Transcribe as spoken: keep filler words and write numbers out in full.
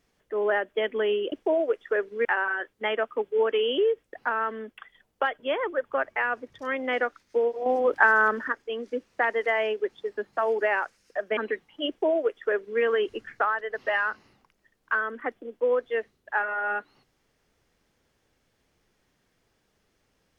all our deadly people, which were uh, NAIDOC awardees. Um, but, yeah, we've got our Victorian NAIDOC Ball um, happening this Saturday, which is a sold-out event, one hundred people, which we're really excited about. Um, had some gorgeous... Uh,